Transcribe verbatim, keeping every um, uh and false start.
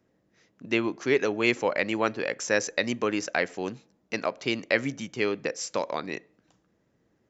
They would create a way for anyone to access anybody's iPhone and obtain every detail that's stored on it